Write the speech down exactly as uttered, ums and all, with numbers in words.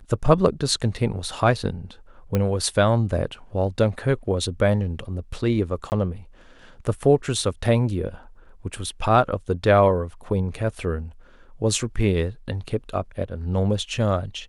The public discontent was heightened when it was found that, while Dunkirk was abandoned on the plea of economy, the fortress of Tangier, which was part of the dower of Queen Catherine, was repaired and kept up at enormous charge.